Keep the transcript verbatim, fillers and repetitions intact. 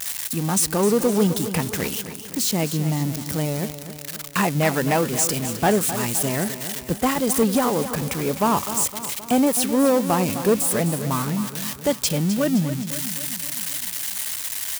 "You must go to the Winkie Country," the Shaggy Man declared. "I've never noticed any butterflies there, but that is the Yellow Country of Oz, and it's ruled by a good friend of mine, the Tin Woodman."